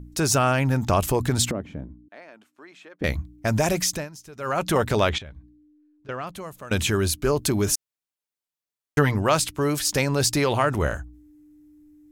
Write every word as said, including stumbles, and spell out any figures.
design, and thoughtful construction, and free shipping. And that extends to their outdoor collection. Their outdoor furniture is built to withstand rust-proof stainless steel hardware,